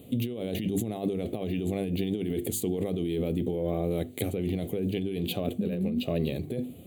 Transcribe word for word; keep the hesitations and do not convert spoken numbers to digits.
era citofonato, in realtà aveva citofonato i genitori perché sto Corrado viveva tipo a casa vicino a quella dei genitori, non c'aveva il telefono, non c'aveva niente.